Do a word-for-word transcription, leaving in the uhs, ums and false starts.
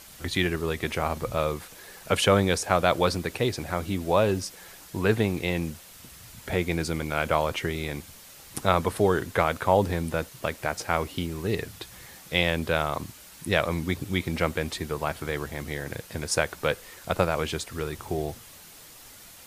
because you did a really good job of of showing us how that wasn't the case and how he was living in paganism and idolatry, and uh, before God called him, that like that's how he lived. And um, yeah, and we we can jump into the life of Abraham here in a, in a sec, but I thought that was just really cool.